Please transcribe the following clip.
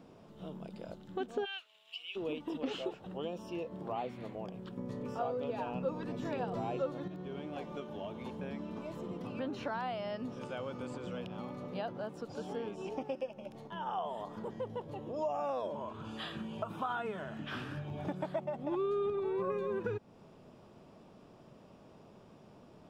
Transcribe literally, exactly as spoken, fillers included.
Oh my god. What's up? Can you wait till it goes? We're gonna see it rise in the morning. We saw oh, it go yeah. down. Over the trail. Over the doing like the vloggy thing. I've been trying. Is that what this is right now? Yep, that's what this is. Ow! Whoa! A fire! Woo!